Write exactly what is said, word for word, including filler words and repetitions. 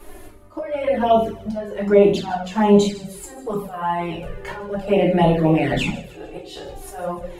Coordinated Health does a great job trying to simplify complicated medical management for the patient. So